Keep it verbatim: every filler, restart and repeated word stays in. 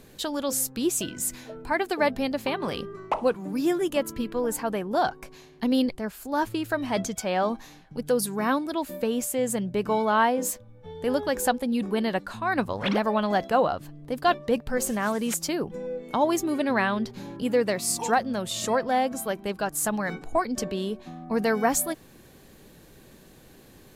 a little species, part of the red panda family. What really gets people is how they look. I mean, they're fluffy from head to tail, with those round little faces and big ol' eyes. They look like something you'd win at a carnival and never want to let go of. They've got big personalities too, always moving around. Either they're strutting those short legs like they've got somewhere important to be, or they're wrestling